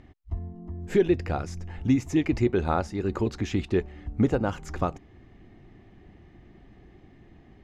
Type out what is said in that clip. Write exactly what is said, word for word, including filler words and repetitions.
Für Litcast liest Silke Tepel-Haas ihre Kurzgeschichte Mitternachtsquart.